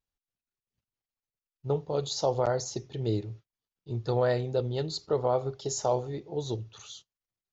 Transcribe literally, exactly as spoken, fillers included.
Não pode salvar-se primeiro, então é ainda menos provável que salve os outros.